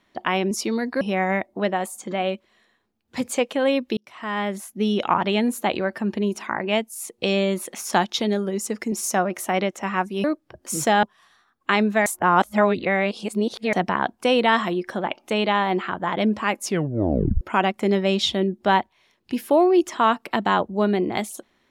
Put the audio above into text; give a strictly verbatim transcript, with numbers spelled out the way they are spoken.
I am super grateful here with us today, particularly because the audience that your company targets is such an elusive. I'm so excited to have you. Mm-hmm. So I'm very thorough with your here about data, how you collect data, and how that impacts your product innovation. But before we talk about womanness,